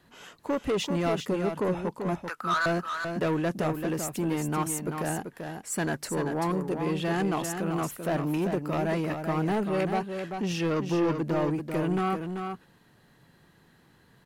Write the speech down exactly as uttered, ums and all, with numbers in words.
کو پیشنیار کرد که حکومت دکار دولت فلسطین ناس بکه. سناتور وانگ دبیجه ناس کرنا فرمی دکاره یکانه ریبه جبو بداوی کرنا